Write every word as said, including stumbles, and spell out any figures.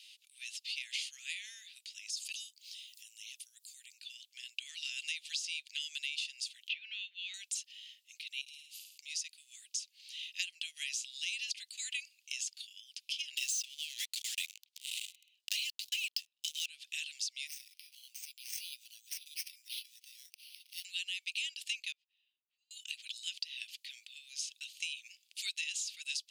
with Pierre Schreier, who plays Fiddle, and they have a recording called Mandorla, and they've received nominations for Juno Awards and Canadian Music Awards. Adam Dobray's latest recording is called Kin, his solo recording. I had played a lot of Adam's music on C B C when I was hosting the show there, and when I began to think of who I would love to have compose a theme for this, for this